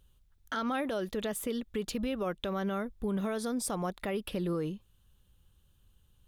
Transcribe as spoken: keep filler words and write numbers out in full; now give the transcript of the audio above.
আমাৰ দলটোত আছিল পৃথিৱীৰ বৰ্তমানৰ পোন্ধৰজন চমৎকাৰী খেলুৱৈ